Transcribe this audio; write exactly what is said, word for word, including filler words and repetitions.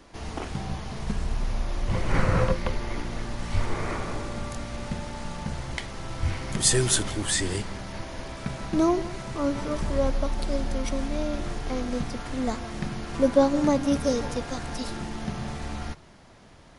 Tu sais où se trouve Ciri? Non, un jour je lui ai apporté le déjeuner, elle n'était plus là. Le baron m'a dit qu'elle était partie.